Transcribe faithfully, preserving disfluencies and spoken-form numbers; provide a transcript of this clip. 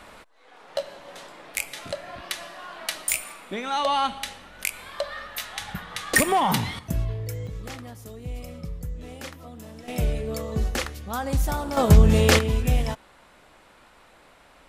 မင်္ဂလာပါ Come on ညညဆိုရင်မေဖုန်းနဲ့လေးကိုမလေးဆောင်လို့နေခဲ့တာ